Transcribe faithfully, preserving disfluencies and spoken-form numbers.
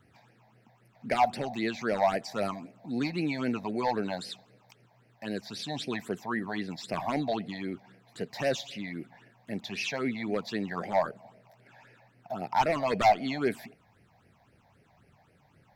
God told the Israelites that I'm leading you into the wilderness, and it's essentially for three reasons: to humble you, to test you, and to show you what's in your heart. Uh, I don't know about you, if